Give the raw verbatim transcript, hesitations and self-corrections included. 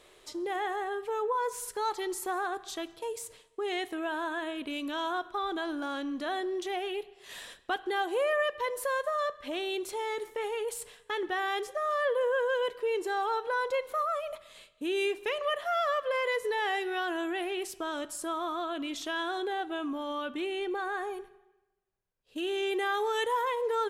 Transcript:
Never was Scot in such a case, with riding upon a London jade. But now he repents of the painted face, and bans the lewd queens of London fine. He fain would have led his nag round a race, but Sawney shall never more be mine. He now would angle